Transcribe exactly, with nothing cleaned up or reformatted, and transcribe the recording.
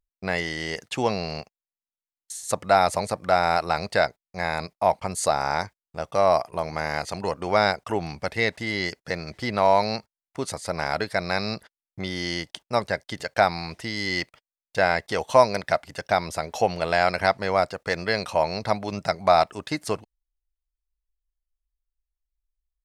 ในช่วงสัปดาห์สองสัปดาห์หลังจากงานออกพรรษาแล้วก็ลองมาสำรวจดูว่ากลุ่มประเทศที่เป็นพี่น้องพุทธศาสนาด้วยกันนั้นมีนอกจากกิจกรรมที่จะเกี่ยวข้องกันกับกิจกรรมสังคมกันแล้วนะครับไม่ว่าจะเป็นเรื่องของทำบุญตักบาตรอุทิศส่วน